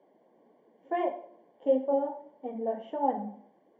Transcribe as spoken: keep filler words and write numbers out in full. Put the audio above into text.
Fred Keifer and Lashawn